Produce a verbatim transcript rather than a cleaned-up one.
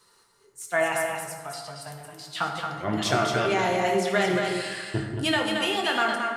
start asking us questions. I know he's chomping. I'm chomping. Yeah, yeah, he's ready. You know, being an